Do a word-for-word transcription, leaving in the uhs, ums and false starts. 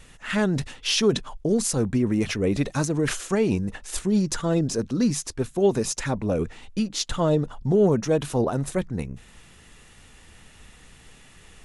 "hand" should also be reiterated as a refrain three times at least before this tableau, each time more dreadful and threatening.